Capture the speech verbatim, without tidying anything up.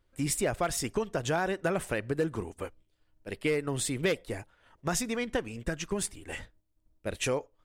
a farsi contagiare dalla febbre del groove, perché non si invecchia, ma si diventa vintage con stile. Perciò